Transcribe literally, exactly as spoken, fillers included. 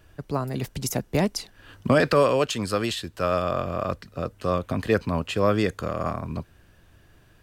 план или в пятьдесят пять? Ну, это очень зависит от, от конкретного человека.